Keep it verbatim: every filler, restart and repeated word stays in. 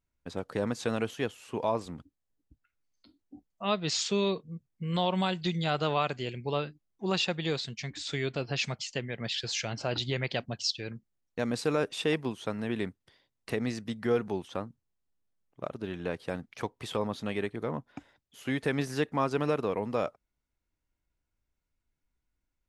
Mesela kıyamet senaryosu ya, su az mı? Abi su normal dünyada var diyelim. Bula, ulaşabiliyorsun çünkü suyu da taşımak istemiyorum açıkçası şu an. Sadece yemek yapmak istiyorum. Ya mesela şey bulsan, ne bileyim, temiz bir göl bulsan, vardır illa ki, yani çok pis olmasına gerek yok ama suyu temizleyecek malzemeler de var. Onu da